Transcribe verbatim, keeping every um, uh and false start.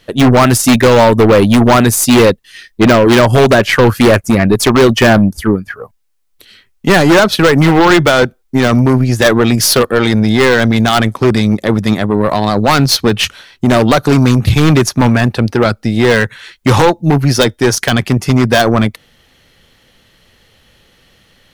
You want to see go all the way. You want to see it, you know, you know, hold that trophy at the end. It's a real gem through and through. Yeah, you're absolutely right. And you worry about, you know, movies that release so early in the year. I mean, not including Everything Everywhere All at Once, which, you know, luckily maintained its momentum throughout the year. You hope movies like this kind of continue that when it